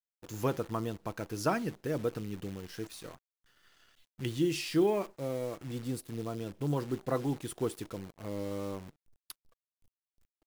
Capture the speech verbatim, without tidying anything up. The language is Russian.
В этот момент, пока ты занят, ты об этом не думаешь, и все. Еще э, единственный момент, ну, может быть, прогулки с Костиком. Э,